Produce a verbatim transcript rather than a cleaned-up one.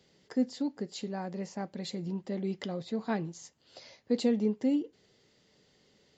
cât su, cât și la adresa președintelui Klaus Iohannis. Pe cel dintâi,